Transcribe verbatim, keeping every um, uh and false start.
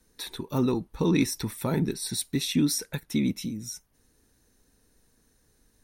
to allow police to find suspicious activities.